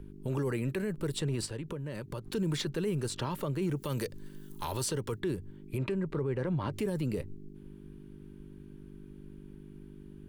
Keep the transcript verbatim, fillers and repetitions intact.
உங்களோட இன்டர்நெட் பிரச்சனையை சரி பண்ண பத்து நிமிஷத்துல எங்க ஸ்டாஃப் அங்க இருப்பாங்க. அவசரப்பட்டு இன்டர்நெட் ப்ரொவைடரை மாத்திராதீங்க.